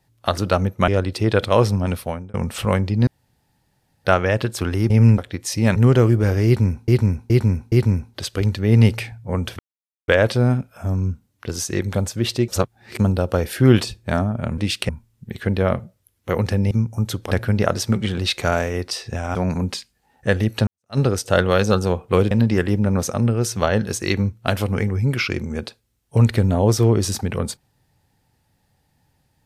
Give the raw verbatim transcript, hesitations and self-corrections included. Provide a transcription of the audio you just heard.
Also damit meine Realität da draußen, meine Freunde und Freundinnen, da Werte zu leben, praktizieren, nur darüber reden, reden, reden, reden, das bringt wenig. Und Werte, ähm, das ist eben ganz wichtig, was man dabei fühlt, ja, die ich kenne. Ihr könnt ja bei Unternehmen und so, da könnt ihr alles Möglichkeit, ja, und erlebt dann was anderes teilweise, also Leute, die erleben dann was anderes, weil es eben einfach nur irgendwo hingeschrieben wird. Und genauso ist es mit uns.